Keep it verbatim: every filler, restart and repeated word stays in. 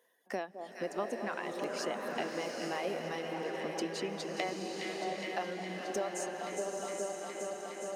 met wat ik nou eigenlijk zeg en met mij en mijn model van teachings en um, dat